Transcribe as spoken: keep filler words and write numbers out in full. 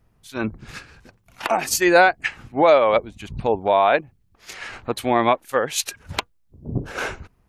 And uh, see that? Whoa, that was just pulled wide. Let's warm up first.